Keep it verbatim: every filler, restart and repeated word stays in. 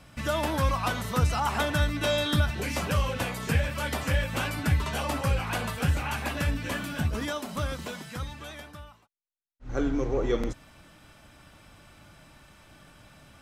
دور على الفزعة احنا ندله وشلونك كيفك كيف انك دور على الفزعة احنا ندله يا الضيف بقلبي ما هل من رؤية